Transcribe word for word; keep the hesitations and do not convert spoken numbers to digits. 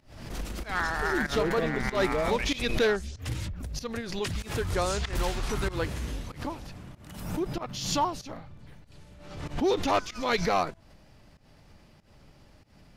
Somebody was like looking at their... Somebody was looking at their gun and all of a sudden they were like, oh my god, who touched Saucer? Who touched my gun?